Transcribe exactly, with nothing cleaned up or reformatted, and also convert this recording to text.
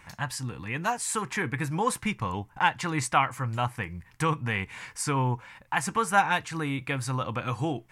Absolutely, and that's so true, because most people actually start from nothing, don't they? So I suppose that actually gives a little bit of hope